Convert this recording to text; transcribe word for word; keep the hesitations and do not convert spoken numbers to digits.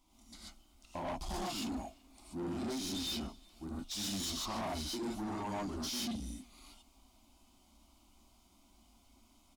A personal relationship with Jesus Christ if we will underachieve.